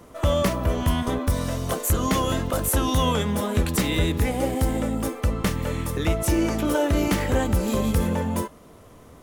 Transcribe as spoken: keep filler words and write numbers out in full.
Поцелуй, поцелуй мой к тебе, летит, лови, храни.